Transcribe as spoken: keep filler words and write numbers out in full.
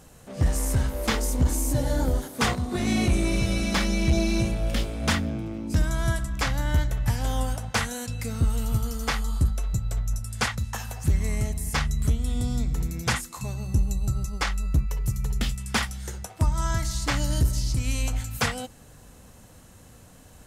Yes, I force myself away like an hour ago. I read Sabrina's quote. Why should she